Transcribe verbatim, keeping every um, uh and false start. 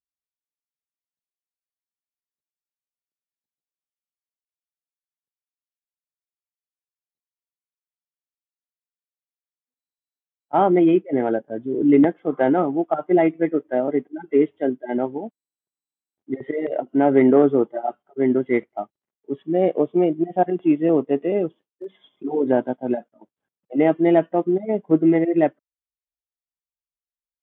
हाँ, मैं यही कहने वाला था, जो लिनक्स होता है ना, वो काफ़ी लाइट वेट होता है और इतना तेज़ चलता है ना वो, जैसे अपना विंडोज़ होता है, आपका विंडोज़ एट था, उसमें उसमें इतने सारी चीज़ें होते थे, उससे स्लो हो जाता था लैपटॉप। मैंने अपने लैपटॉप में खुद मेरे लैप